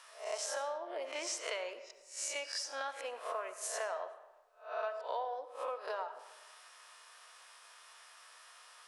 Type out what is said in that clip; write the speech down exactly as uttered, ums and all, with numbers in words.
So in this state, seeks nothing for itself, but all for God.